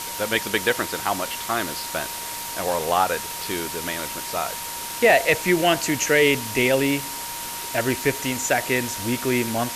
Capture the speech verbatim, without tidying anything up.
That makes a big difference in how much time is spent or allotted to the management side. Yeah, if you want to trade daily, every fifteen seconds, weekly, monthly,